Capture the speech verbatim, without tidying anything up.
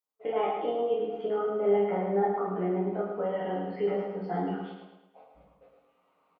La inhibición de la cadena complemento puede reducir estos daños.